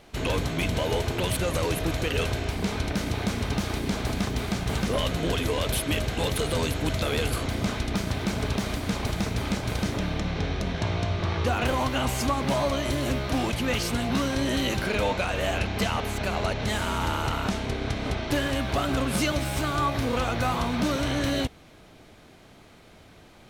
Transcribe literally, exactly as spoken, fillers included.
Так, Мидбаллон, то сказалось быть вперед. От болью, от смерти, то сказалось путь наверх. Дорога свободы, путь вечный глы, круговертяпского дня. Ты погрузился в врага.